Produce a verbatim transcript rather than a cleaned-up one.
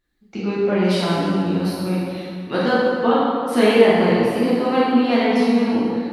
इतनी कोई परेशानी नहीं है उसमें, मतलब बहुत सही रहता है। इसीलिए तो मैं इतनी एनर्जी में हूँ